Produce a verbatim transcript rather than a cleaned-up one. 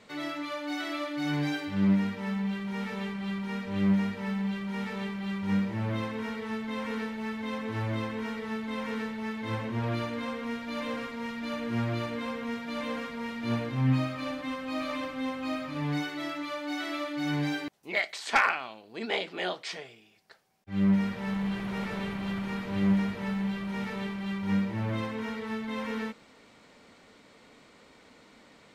Next time, we make milkshake.